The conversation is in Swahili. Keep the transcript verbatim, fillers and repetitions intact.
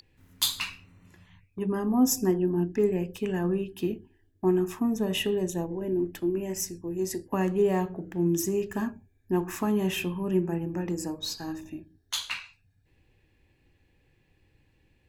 Jumamosi na Jumapili ya kila wiki, wanafunzi wa shule za bweni hutumia siku hizi kwa ajili ya kupumzika na kufanya shughuli mbalimbali za usafi.